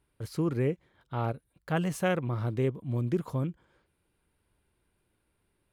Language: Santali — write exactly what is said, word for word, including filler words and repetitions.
ᱥᱩᱨ ᱨᱮ ᱟᱨ ᱠᱟᱞᱮᱥᱟᱨ ᱢᱚᱦᱟᱫᱮᱵ ᱢᱚᱱᱫᱤᱨ ᱠᱷᱚᱱ